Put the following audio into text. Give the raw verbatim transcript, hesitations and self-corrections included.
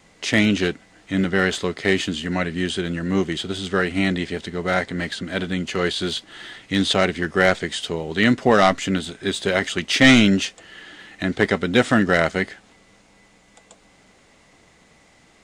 change it in the various locations you might have used it in your movie. So this is very handy if you have to go back and make some editing choices inside of your graphics tool. The import option is, is to actually change and pick up a different graphic.